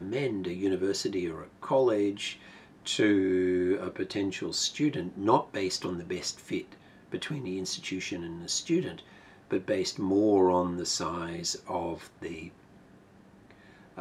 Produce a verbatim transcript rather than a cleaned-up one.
recommend a university or a college to a potential student, not based on the best fit between the institution and the student, but based more on the size of the